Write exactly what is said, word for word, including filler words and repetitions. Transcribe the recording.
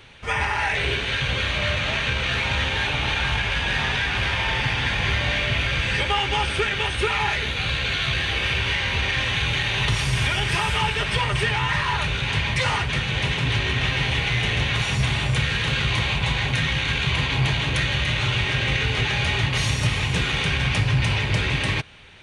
Come on, more straight, more straight! And come on, the front here! God!